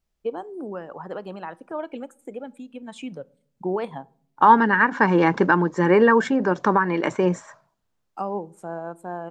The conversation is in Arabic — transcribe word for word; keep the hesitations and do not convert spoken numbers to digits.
جبن و- وهتبقى جميله على فكره. وراك الميكس جبن فيه جبنه شيدر جواها. اه، ما انا عارفة هي هتبقى موتزاريلا وشيدر طبعا الاساس. اه ف... ف